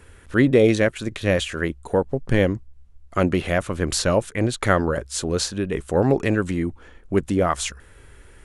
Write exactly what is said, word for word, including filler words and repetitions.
Three days after the catastrophe, Corporal Pym, on behalf of himself and his comrades, solicited a formal interview with the officer.